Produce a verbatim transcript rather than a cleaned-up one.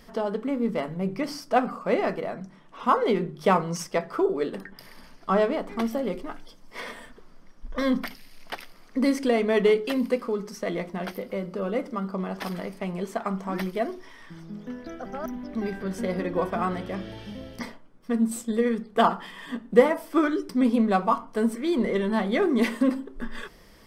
Du hade blivit vän med Gustav Sjögren. Han är ju ganska cool. Ja, jag vet. Han säljer knark. Mm. Disclaimer, det är inte coolt att sälja knark. Det är dåligt. Man kommer att hamna i fängelse antagligen. Vi får se hur det går för Annika. Men sluta. Det är fullt med himla vattensvin i den här djungeln.